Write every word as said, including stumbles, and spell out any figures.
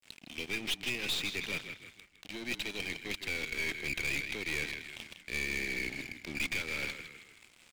¿Lo ve usted así de claro? Yo he visto dos encuestas eh, contradictorias eh, publicadas